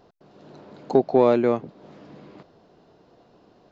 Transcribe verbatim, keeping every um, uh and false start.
ку ку але